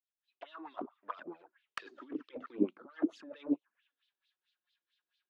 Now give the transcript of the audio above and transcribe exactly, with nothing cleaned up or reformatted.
M button to switch between current setting